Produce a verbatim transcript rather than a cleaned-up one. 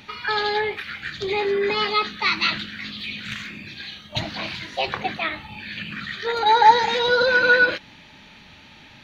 मेरा तारा